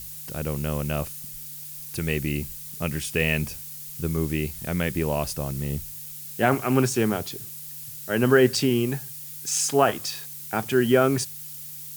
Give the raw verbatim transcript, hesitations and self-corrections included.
I don't know enough to maybe understand the movie. I might be lost on me. Yeah, I'm, I'm going to say I'm out too. All right, number eighteen, Slight. After Young